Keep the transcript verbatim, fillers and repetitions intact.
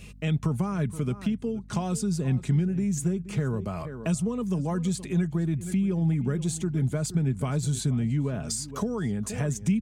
and provide for the people, causes, and communities they care about. As one of the largest integrated fee-only registered investment advisors in the U S, Corient has deep